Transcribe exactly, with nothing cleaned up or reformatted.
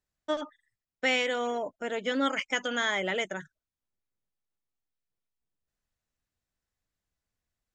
pero, pero yo no rescato nada de la letra.